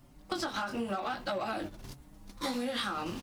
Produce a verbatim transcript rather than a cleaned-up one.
ก็สักพักหนึ่งแล้วอะแต่ว่าคงไม่ได้ถาม